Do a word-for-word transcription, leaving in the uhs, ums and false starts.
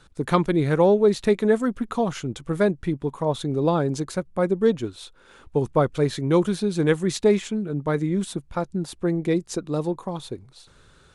The company had always taken every precaution to prevent people crossing the lines except by the bridges, both by placing notices in every station and by the use of patent spring gates at level crossings.